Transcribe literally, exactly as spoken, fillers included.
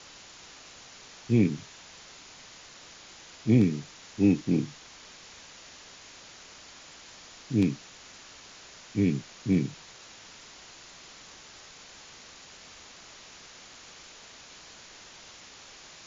うん。うん。うん。うん。うん。うん。うん。